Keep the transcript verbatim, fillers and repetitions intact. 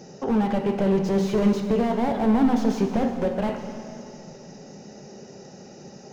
Una capitalització inspirada en la necessitat de pràctica